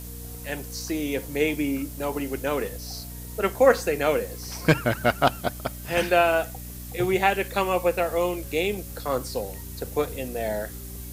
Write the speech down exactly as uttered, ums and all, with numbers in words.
and see if maybe nobody would notice. But of course they noticed. And uh, we had to come up with our own game console to put in there.